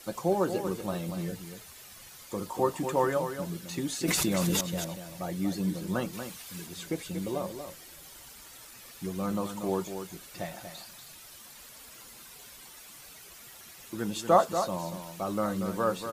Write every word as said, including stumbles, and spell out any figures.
The chords that we're playing here, go to chord tutorial number two sixty on this channel by using the link in the description below. You'll learn those chords with tabs. We're going to start the song by learning the verses.